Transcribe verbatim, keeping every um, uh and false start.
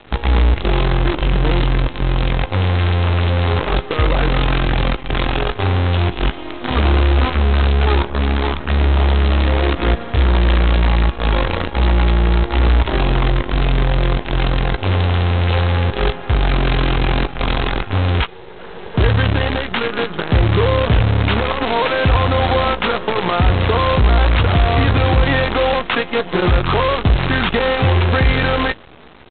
Stick it to the core.